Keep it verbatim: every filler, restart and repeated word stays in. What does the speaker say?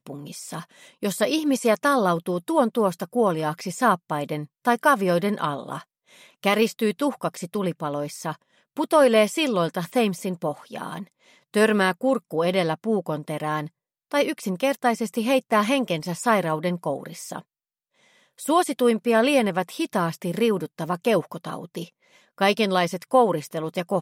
kaupungissa, jossa ihmisiä tallautuu tuon tuosta kuoliaaksi saappaiden tai kavioiden alla, käristyy tuhkaksi tulipaloissa, putoilee silloilta Thamesin pohjaan, törmää kurkku edellä puukonterään tai yksinkertaisesti heittää henkensä sairauden kourissa. Suosituimpia lienevät hitaasti riuduttava keuhkotauti, kaikenlaiset kouristelut ja